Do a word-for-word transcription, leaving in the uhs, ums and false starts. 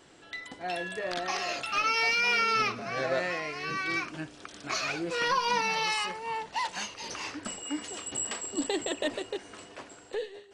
Ada. Nak ayus.